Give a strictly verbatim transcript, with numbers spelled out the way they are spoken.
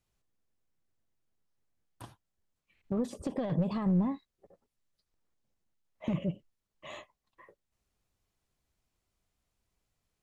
รู้สึกจะเกิดไม่ทันนะ